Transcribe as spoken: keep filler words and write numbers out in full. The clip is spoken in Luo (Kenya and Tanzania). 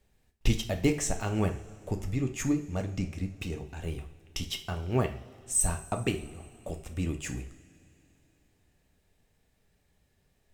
Tich adek sa ang'wen, koth biro chwe mar digri piero ariyo. Tich ang'wen sa abiriyo, koth biro chwe.